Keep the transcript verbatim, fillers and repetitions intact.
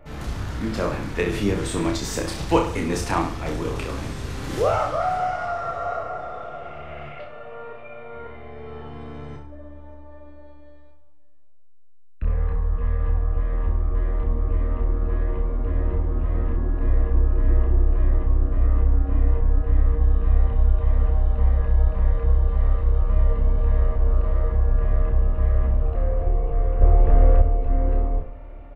You tell him that if he ever so much as sets foot in this town, I will kill him.